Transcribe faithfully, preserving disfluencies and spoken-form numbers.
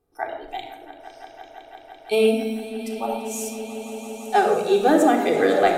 Incredibly banger. A, what else? Oh, Eva is my favorite, like,